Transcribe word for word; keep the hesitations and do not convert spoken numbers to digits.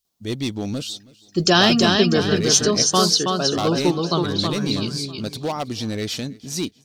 Baby boomers. The Dying, the dying of the River is still sponsored by the local plumbers. متبوعة بجنريشن Z.